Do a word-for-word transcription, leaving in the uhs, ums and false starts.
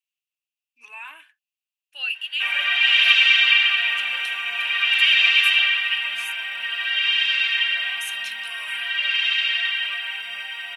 Lá? Foi, e nem foi. Tipo, tu, tu não teve esse momento. Nossa, que dor.